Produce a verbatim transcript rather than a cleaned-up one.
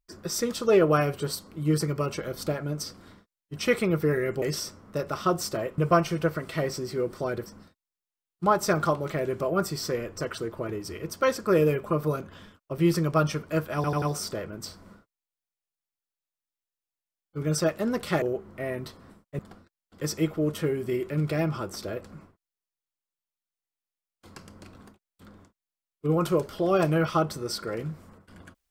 essentially a way of just using a bunch of if statements. You're checking a variable that the H U D state, in a bunch of different cases you apply to. Might sound complicated, but once you see it, it's actually quite easy. It's basically the equivalent of using a bunch of if else statements. We're going to say in the case and it is equal to the in-game H U D state. We want to apply a new H U D to the screen.